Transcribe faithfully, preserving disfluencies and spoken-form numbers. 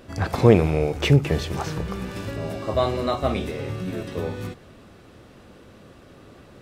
こういうのもキュンキュンします僕。カバンの中身で言うと